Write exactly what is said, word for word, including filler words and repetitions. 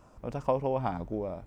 แล้วถ้าเขาโทรหากูอะ